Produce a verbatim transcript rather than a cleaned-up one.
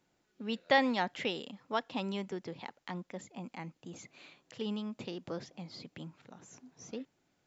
return your tray. What can you do to help uncles and aunties cleaning tables and sweeping floors? See?